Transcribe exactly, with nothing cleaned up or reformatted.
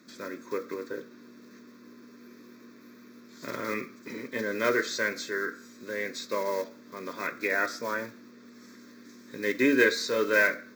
It's not equipped with it. Um, and another sensor they install on the hot gas line. And they do this so that